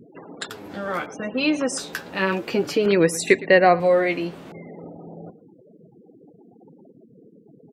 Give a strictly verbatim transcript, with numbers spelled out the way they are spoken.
Alright, so here's a um, continuous strip that I've already